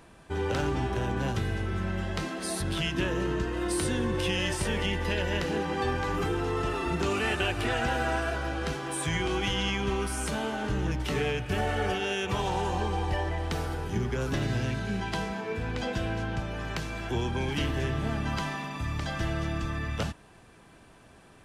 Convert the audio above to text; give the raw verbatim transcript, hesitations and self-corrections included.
あんたが好きで好きすぎてどれだけ強いお酒でも歪まない思い出が